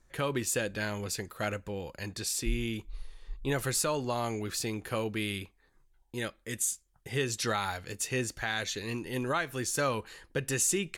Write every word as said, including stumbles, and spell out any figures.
Kobe set down was incredible. And to see, you know, for so long we've seen Kobe, you know, it's his drive, it's his passion, and, and rightfully so. But to see